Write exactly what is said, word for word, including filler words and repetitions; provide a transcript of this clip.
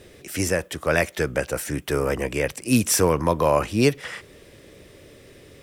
fizettük a legtöbbet a fűtőanyagért. Így szól maga a hír.